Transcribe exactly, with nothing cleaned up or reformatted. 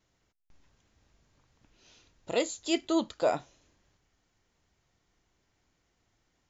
проститутка